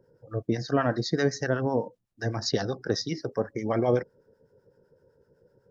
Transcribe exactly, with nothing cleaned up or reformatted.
Lo pienso, lo analizo y debe ser algo demasiado preciso, porque igual va a haber